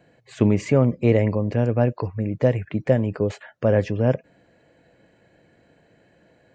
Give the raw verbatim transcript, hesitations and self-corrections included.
Su misión era encontrar barcos militares británicos para ayudar